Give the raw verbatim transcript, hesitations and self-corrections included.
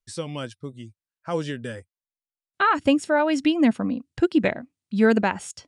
so much, Pookie. How was your day? Ah, thanks for always being there for me. Pookie Bear, you're the best.